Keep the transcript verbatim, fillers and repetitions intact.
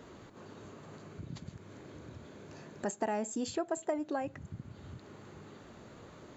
постараюсь еще поставить лайк